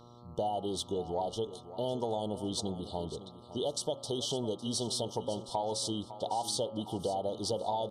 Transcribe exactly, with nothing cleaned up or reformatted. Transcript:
Bad is good logic, and the line of reasoning behind it. The expectation that easing central bank policy to offset weaker data is at odds